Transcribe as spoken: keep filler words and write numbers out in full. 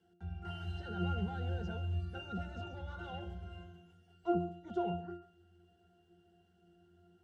现场帮你发娱乐城，登录天天送刮刮乐哦。嗯，又中了。